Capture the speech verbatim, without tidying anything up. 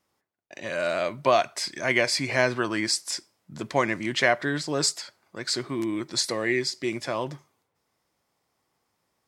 Uh, but I guess he has released the point of view chapters list, like so who the story is being told.